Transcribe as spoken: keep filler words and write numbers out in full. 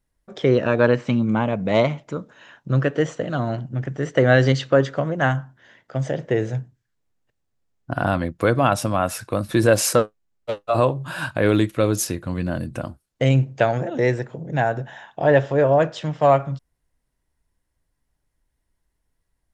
Ok, agora sim, mar aberto. Nunca testei, não. Nunca testei, mas a gente pode combinar. Com certeza. Ah, amigo, pois massa, massa. Quando fizer sol, aí eu ligo pra você, combinando então. Então, beleza, combinado. Olha, foi ótimo falar